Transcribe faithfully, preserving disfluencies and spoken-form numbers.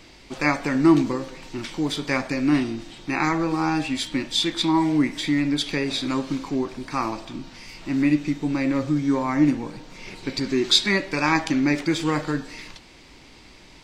without their number, and of course without their name. Now I realize you spent six long weeks hearing this case in open court in Colleton, and many people may know who you are anyway. But to the extent that I can make this record,